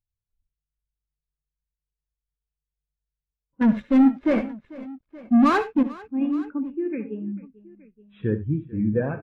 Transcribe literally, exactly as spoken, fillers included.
Question six. Mark is playing computer games. Should he do that?